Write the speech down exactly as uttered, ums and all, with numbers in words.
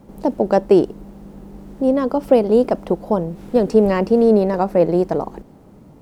แต่ปกตินีน่าก็เฟรนลี่กับทุกคนอย่างทีมงานที่นี่นีน่าก็เฟรนลี่ตลอด